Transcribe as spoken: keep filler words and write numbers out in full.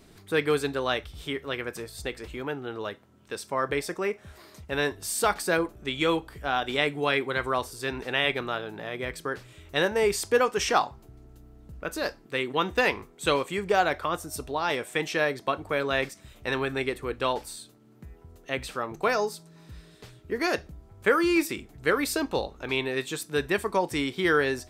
So it goes into like here, like if it's a snake's a human, then like this far basically, and then sucks out the yolk, uh, the egg white, whatever else is in an egg. I'm not an egg expert. And then they spit out the shell. That's it. They one thing. So if you've got a constant supply of finch eggs, button quail eggs, and then when they get to adults, eggs from quails, you're good. Very easy, very simple. I mean, it's just the difficulty here is